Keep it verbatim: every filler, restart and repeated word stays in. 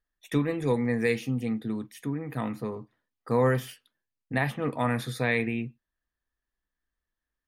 Students' organizations include Student Council, Chorus, National Honor Society.